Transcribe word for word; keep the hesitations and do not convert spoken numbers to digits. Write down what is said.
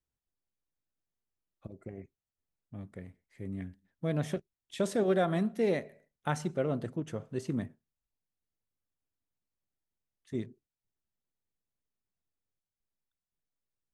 Ok, ok, genial. Bueno, yo, yo seguramente... Ah, sí, perdón, te escucho, decime. Sí.